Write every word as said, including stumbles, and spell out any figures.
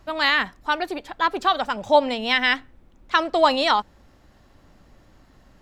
บ้างไหมอะความรับผิดชอบต่อสังคมอย่างเงี้ยฮะทำตัวอย่างนี้เหรอ